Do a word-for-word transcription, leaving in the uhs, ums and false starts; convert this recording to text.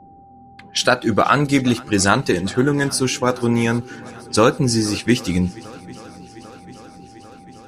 Statt über angeblich brisante Enthüllungen zu schwadronieren, sollten Sie sich wichtigen